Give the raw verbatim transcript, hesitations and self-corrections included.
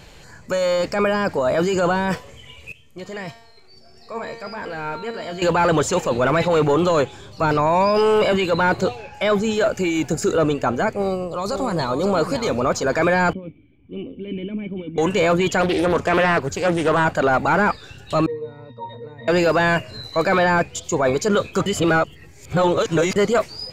Về camera của L G G ba như thế này. Có phải các bạn là biết là L G G ba là một siêu phẩm của năm hai không một bốn rồi. Và nó L G G ba thực, L G thì thực sự là mình cảm giác nó rất hoàn hảo. Nhưng mà khuyết điểm của nó chỉ là camera thôi. Nhưng mà lên đến năm hai không một bốn thì L G trang bị cho một camera của chiếc L G G ba thật là bá đạo. Và mình công nhận là L G G ba có camera chụp ảnh với chất lượng cực kỳ mà không ít giới thiệu.